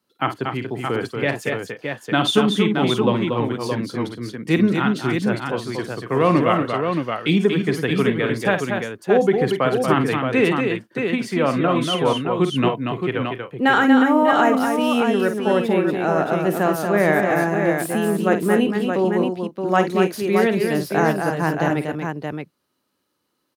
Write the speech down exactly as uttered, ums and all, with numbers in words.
after, after people, people first get it. it. Get it. Now, some now, people, some with long COVID symptoms, symptoms didn't actually didn't test positive for coronavirus, coronavirus, either because they couldn't get a test, or because by the time they did, the P C R no swab could not pick it up. Now, I know I've seen reporting of this elsewhere, and it seems like many people likely experience this as a pandemic.